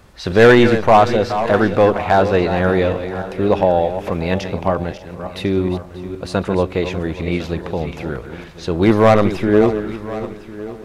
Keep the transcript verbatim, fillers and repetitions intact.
It's a very easy process. Every boat has a, an area through the hull from the engine compartment to a central location where you can easily pull them through. So we've run them through.